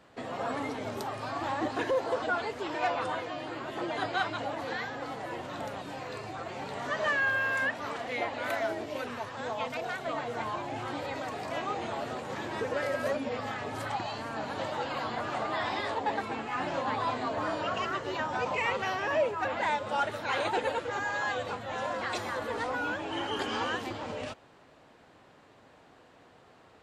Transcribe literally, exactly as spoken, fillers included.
ไม่แก้เลยตั้งแต่ก่อนไข่